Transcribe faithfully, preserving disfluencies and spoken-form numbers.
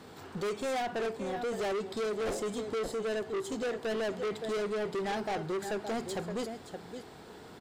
देखिए यहाँ पर एक नोटिस जारी किया गया सीजी पीएसयू द्वारा कुछ ही देर पहले अपडेट किया गया दिनांक आप देख सकते हैं छब्बीस